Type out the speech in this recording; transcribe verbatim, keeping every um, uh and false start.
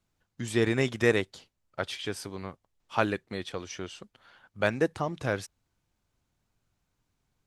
üzerine giderek açıkçası bunu halletmeye çalışıyorsun. Ben de tam tersi.